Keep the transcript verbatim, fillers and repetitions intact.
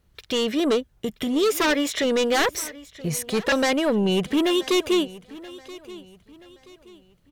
TV में इतनी सारी स्ट्रीमिंग ऐप्स, इसकी तो मैंने उम्मीद भी नहीं की थी।